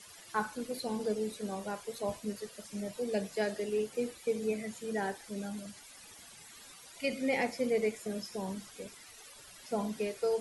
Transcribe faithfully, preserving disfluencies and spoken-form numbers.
आपको वो सॉन्ग ज़रूर सुना होगा, आपको सॉफ्ट म्यूज़िक पसंद है तो लग जा गले के फिर ये हँसी रात हो ना हो। कितने अच्छे लिरिक्स हैं उस सॉन्ग्स के सॉन्ग के तो